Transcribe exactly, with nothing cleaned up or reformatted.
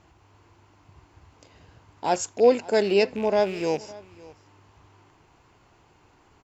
а сколько лет муравьев